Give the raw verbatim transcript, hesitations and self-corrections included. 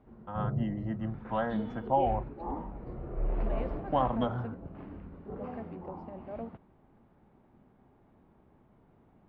Ah, di, di influenze forti. Ma io sono Guarda, non ho capito se è loro.